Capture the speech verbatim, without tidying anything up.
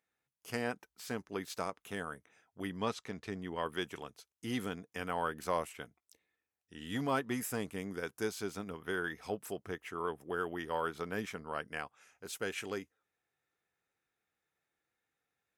can't simply stop caring. We must continue our vigilance, even in our exhaustion. You might be thinking that this isn't a very hopeful picture of where we are as a nation right now, especially